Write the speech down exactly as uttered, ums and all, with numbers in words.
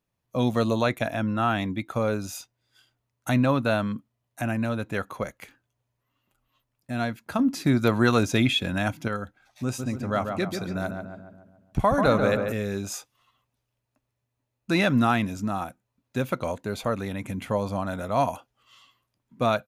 over the Leica M nine because I know them and I know that they're quick. And I've come to the realization after listening, listening to Ralph, Ralph Gibson, Gibson that, that part, part of it, it is the M nine is not difficult. There's hardly any controls on it at all. But